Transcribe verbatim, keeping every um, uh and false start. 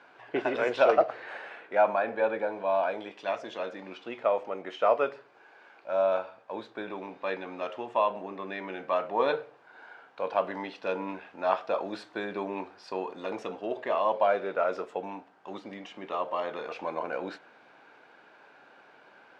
richtig einsteigen. Ja, mein Werdegang war eigentlich klassisch als Industriekaufmann gestartet. Äh, Ausbildung bei einem Naturfarbenunternehmen in Bad Boll. Dort habe ich mich dann nach der Ausbildung so langsam hochgearbeitet, also vom Außendienstmitarbeiter erstmal noch eine Ausbildung.